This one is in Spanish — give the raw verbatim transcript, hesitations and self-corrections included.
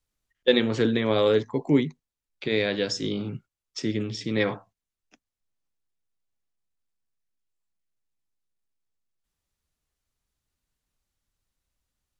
Tenemos el Nevado del Cocuy, que allá sí, sí, sí neva.